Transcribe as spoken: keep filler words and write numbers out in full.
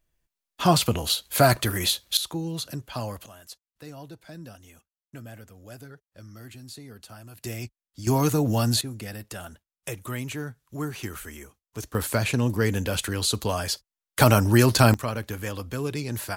Hospitals, factories, schools, and power plants, they all depend on you. No matter the weather, emergency, or time of day, you're the ones who get it done. At Grainger, we're here for you with professional-grade industrial supplies. Count on real-time product availability and fast